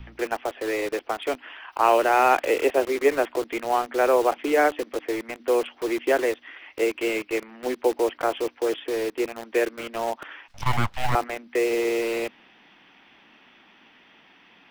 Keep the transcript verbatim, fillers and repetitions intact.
en plena fase de, de expansión. Ahora eh, esas viviendas continúan, claro, vacías en procedimientos judiciales eh, que, que en muy pocos casos pues eh, tienen un término relativamente